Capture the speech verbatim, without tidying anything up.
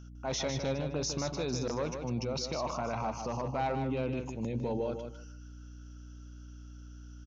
قشنگترین قسمت ازدواج اونجاست که آخر هفته ها برمیگردی خونه بابات